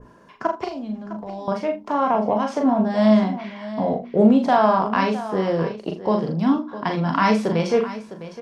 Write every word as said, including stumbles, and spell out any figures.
카페인 있는 거 싫다라고 하시면은 어 오미자 아이스 있거든요. 아니면 아이스 매실